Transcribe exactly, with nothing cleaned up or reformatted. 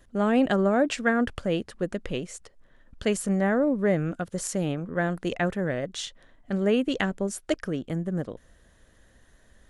Line a large round plate with the paste, place a narrow rim of the same round the outer edge, and lay the apples thickly in the middle.